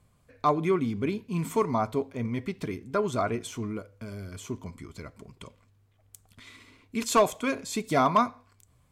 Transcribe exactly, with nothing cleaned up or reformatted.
audiolibri in formato emme pi tre da usare sul, eh, sul computer, appunto. Il software si chiama